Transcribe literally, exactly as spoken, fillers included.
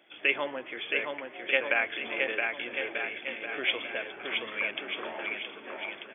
Stay home with your sick. Stay home with your get vaccinated. Get vaccinated. Get vaccinated. Crucial steps. Crucial steps. Crucial steps.